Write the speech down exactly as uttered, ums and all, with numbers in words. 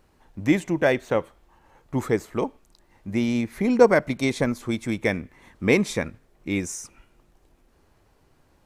these two types of two phase flow. The field of applications which we can mention is